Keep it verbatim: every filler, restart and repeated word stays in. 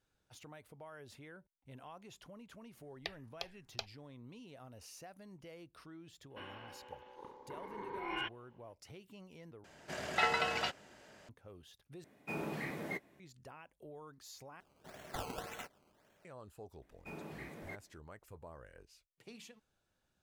Pastor Mike Fabarez is here. In August twenty twenty-four, you're invited to join me on a seven-day cruise to Alaska. Delve into God's Word while taking in the coast. Visit dot org slash on Focal Point. Pastor Mike Fabarez. Patient.